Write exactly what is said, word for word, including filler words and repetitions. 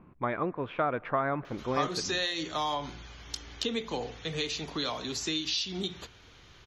My uncle shot a triumphant glance at me. I would say um, chemical in Haitian Creole. You say chimique.